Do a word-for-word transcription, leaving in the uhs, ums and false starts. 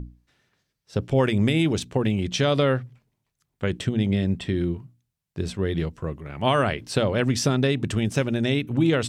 supporting me, we're supporting each other by tuning in to this radio program. All right, so every Sunday between seven and eight, we are